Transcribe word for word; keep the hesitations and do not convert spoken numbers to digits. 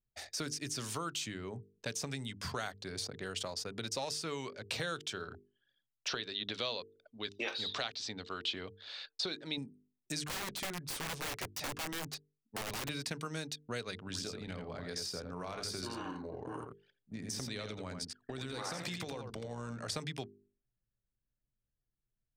So it's it's a virtue. That's something you practice, like Aristotle said, but it's also a character trait that you develop with yes. you know, practicing the virtue. So, I mean, is gratitude sort of like a temperament, or related to temperament, right? Like, resi- you know, I guess uh, neuroticism or some of the other ones, where there's like some people are born, or some people